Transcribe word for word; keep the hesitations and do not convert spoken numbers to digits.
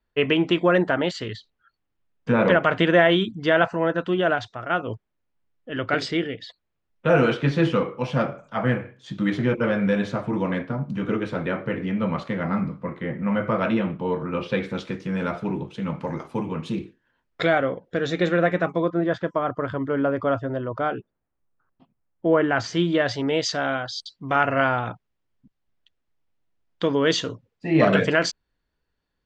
eh, veinte y cuarenta meses. Pero a Claro, partir de ahí ya la furgoneta tuya la has pagado. El local sigues. claro, es que es eso. O sea, a ver, si tuviese que revender esa furgoneta, yo creo que saldría perdiendo más que ganando, porque no me pagarían por los extras que tiene la furgo, sino por la furgo en sí. Claro, pero sí que es verdad que tampoco tendrías que pagar, por ejemplo, en la decoración del local o en las sillas y mesas, barra, todo eso. Sí, a Porque al ver. final